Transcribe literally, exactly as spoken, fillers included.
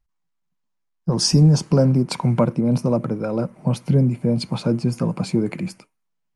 Els cinc esplèndids compartiments de la predel·la mostren diferents passatges de la Passió de Crist.